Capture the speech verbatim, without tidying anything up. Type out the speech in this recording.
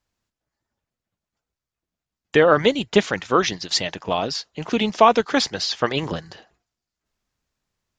There are many different versions of Santa Claus, including Father Christmas from England.